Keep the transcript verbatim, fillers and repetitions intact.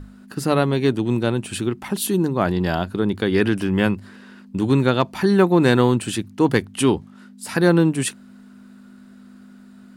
그 사람에게 누군가는 주식을 팔 수 있는 거 아니냐. 그러니까 예를 들면 누군가가 팔려고 내놓은 주식도 백 주, 사려는 주식